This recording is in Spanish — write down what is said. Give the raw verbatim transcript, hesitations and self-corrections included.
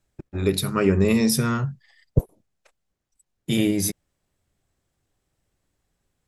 le echas mayonesa y